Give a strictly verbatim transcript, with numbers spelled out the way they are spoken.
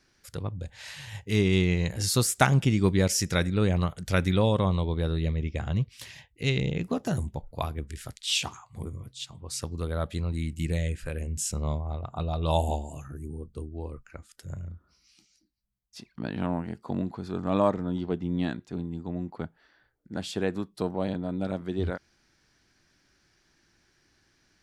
vabbè, e sono stanchi di copiarsi tra di loro, hanno, tra di loro hanno copiato gli americani, e guardate un po' qua che vi facciamo, che vi facciamo. Ho saputo che era pieno di, di reference, no? alla, alla lore di World of Warcraft. Eh. Sì, beh, diciamo che comunque sulla lore non gli puoi dire niente, quindi comunque lascerei tutto poi ad andare a vedere